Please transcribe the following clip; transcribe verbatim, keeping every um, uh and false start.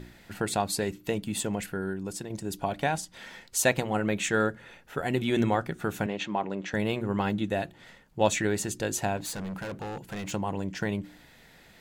First off, say thank you so much for listening to this podcast. Second, want to make sure for any of you in the market for financial modeling training, remind you that Wall Street Oasis does have some incredible financial modeling training